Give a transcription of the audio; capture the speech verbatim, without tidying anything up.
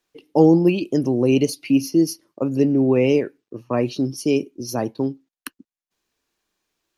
Only in the latest pieces of the Neue Rheinische Zeitung.